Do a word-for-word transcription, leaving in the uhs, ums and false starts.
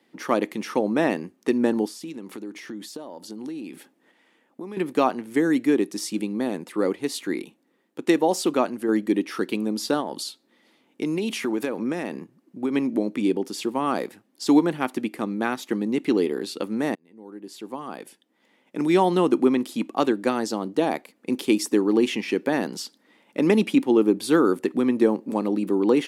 and try to control men, then men will see them for their true selves and leave. Women have gotten very good at deceiving men throughout history, but they've also gotten very good at tricking themselves. In nature, without men, women won't be able to survive, so women have to become master manipulators of men in order to survive. And we all know that women keep other guys on deck in case their relationship ends, and many people have observed that women don't want to leave a relationship